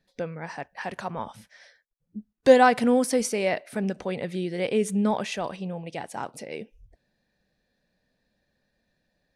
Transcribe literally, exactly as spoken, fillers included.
Bumrah had, had come off. But I can also see it from the point of view that it is not a shot he normally gets out to.